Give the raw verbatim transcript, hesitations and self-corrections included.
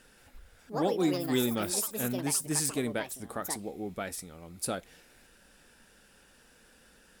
What, what we, we really, really must, and this, this is getting back to the crux of what we're basing it on. So,